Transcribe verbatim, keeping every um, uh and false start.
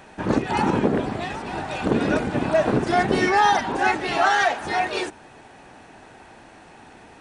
Turkey right! Turkey right! Turkey